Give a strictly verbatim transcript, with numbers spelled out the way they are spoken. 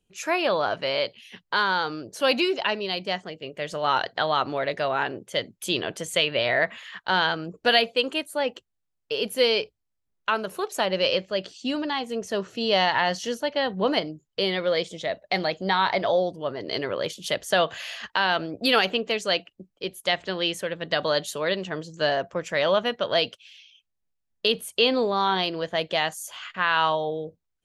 trail of it. Um, so I do, I mean, I definitely think there's a lot, a lot more to go on to, to you know, to say there. Um, but I think it's like, it's a, on the flip side of it, it's like humanizing Sophia as just like a woman in a relationship and like not an old woman in a relationship. So, um, you know, I think there's like, it's definitely sort of a double-edged sword in terms of the portrayal of it, but like, it's in line with, I guess, how